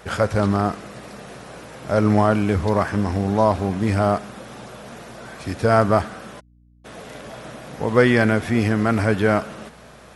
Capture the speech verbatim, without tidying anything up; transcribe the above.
ختم المؤلف رحمه الله بها كتابه وبين فيه منهج